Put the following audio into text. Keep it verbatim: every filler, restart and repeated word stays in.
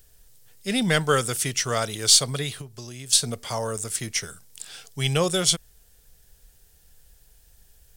Any member of the Futurati is somebody who believes in the power of the future. We know there's a